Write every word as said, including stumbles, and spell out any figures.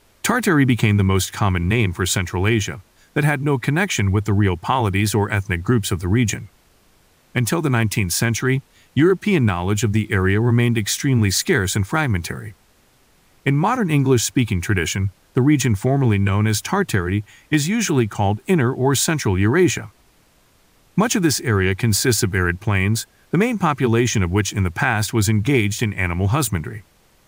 Tartary became the most common name for Central Asia that had no connection with the real polities or ethnic groups of the region. Until the nineteenth century, European knowledge of the area remained extremely scarce and fragmentary. In modern English-speaking tradition, the region formerly known as Tartary is usually called Inner or Central Eurasia. Much of this area consists of arid plains, the main population of which in the past was engaged in animal husbandry.